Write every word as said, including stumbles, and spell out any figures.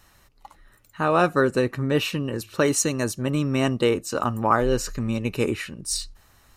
However, the Commission is placing as many mandates on wireless communications.